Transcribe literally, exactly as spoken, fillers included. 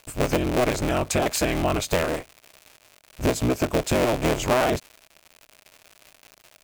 within what is now Taksang Monastery. This mythical tale gives rise